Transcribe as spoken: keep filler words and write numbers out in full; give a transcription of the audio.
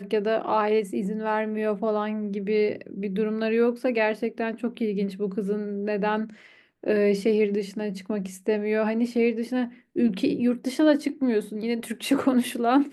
ya da ailesi izin vermiyor falan gibi bir durumları yoksa gerçekten çok ilginç bu kızın neden e, şehir dışına çıkmak istemiyor. Hani şehir dışına, ülke yurt dışına da çıkmıyorsun. Yine Türkçe konuşulan